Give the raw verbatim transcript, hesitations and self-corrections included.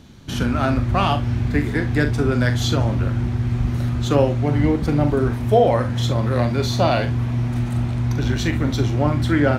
on the prop to get to the next cylinder. So when you go to number four cylinder on this side, because your sequence is one, three on